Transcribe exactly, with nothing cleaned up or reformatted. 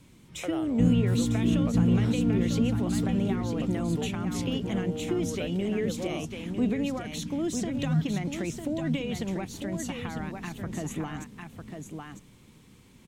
Two New Year's specials. On Monday, New Year's Eve, we'll spend the hour with Noam Chomsky. And on Tuesday, New Year's Day, we bring you our exclusive documentary, Four Days in Western Sahara, Africa's Last.